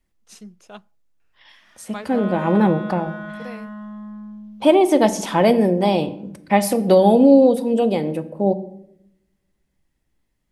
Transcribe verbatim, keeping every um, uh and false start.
진짜. 말, 세칸가 아무나 못 가. 그래. 페레즈 같이 잘했는데 갈수록 너무 성적이 안 좋고